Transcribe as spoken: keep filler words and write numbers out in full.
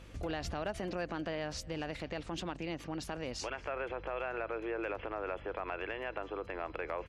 Hasta ahora, centro de pantallas de la D G T, Alfonso Martínez. Buenas tardes. Buenas tardes. Hasta ahora en la red vial de la zona de la Sierra Madrileña tan solo tengan precaución